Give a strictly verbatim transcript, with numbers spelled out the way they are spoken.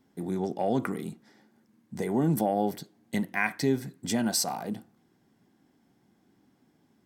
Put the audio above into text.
we will all agree, they were involved in active genocide